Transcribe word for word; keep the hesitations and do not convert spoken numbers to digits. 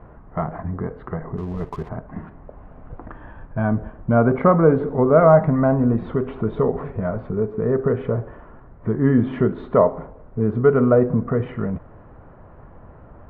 Right, I think that's great. We'll work with that. Um, now the trouble is, although I can manually switch this off here, so that's the air pressure, the ooze should stop. There's a bit of latent pressure in.